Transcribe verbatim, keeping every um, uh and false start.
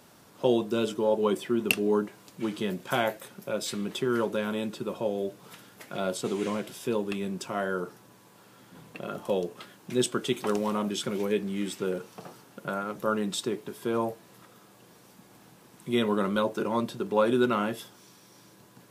hole does go all the way through the board, we can pack uh, some material down into the hole uh, so that we don't have to fill the entire uh, hole. In this particular one, I'm just going to go ahead and use the uh, burn-in stick to fill. Again, we're going to melt it onto the blade of the knife.